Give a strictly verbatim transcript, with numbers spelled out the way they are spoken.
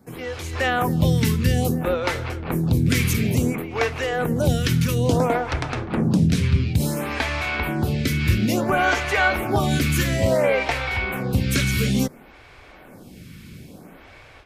It's now or never, reaching deep within the core. And it was just one day, just for you.